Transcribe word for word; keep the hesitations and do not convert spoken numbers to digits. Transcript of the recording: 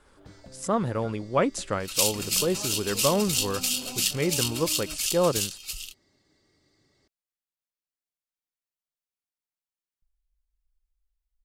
Some had only white stripes all over the places where their bones were, which made them look like skeletons.